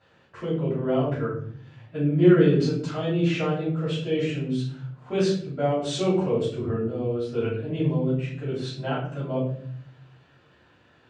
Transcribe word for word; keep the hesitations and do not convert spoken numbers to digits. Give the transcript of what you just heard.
twinkled around her, and myriads of tiny shining crustaceans whisked about so close to her nose that at any moment she could have snapped them up